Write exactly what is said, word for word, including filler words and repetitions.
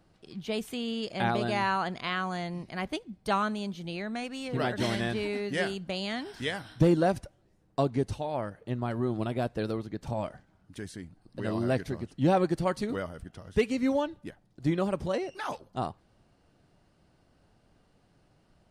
J C and Alan. Big Al and Alan, and I think Don the engineer maybe right. are going to do yeah. the band. Yeah. They left a guitar in my room. When I got there, there was a guitar. J C. We An all electric have guitar. You have a guitar too? We all have guitars. They gave you one? Yeah. Do you know how to play it? No. Oh.